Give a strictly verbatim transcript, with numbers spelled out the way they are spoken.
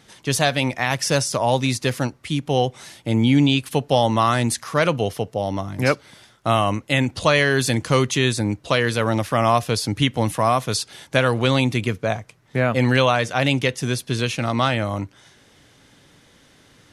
Just having access to all these different people and unique football minds, credible football minds. Yep. Um, and players and coaches and players that were in the front office and people in front office that are willing to give back. Yeah. And realize I didn't get to this position on my own.